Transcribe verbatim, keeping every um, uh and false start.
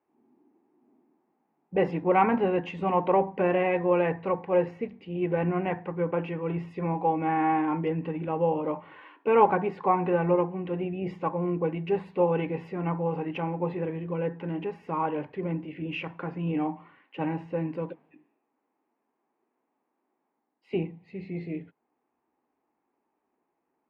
Beh, sicuramente se ci sono troppe regole, troppo restrittive, non è proprio piacevolissimo come ambiente di lavoro, però capisco anche dal loro punto di vista, comunque di gestori, che sia una cosa, diciamo così, tra virgolette, necessaria, altrimenti finisce a casino, cioè nel senso che... Sì, sì, sì, sì.